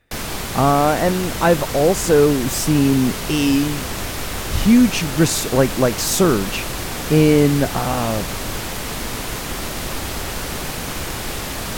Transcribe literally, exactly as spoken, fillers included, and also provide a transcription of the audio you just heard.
Uh, and I've also seen a huge res- like like surge in uh,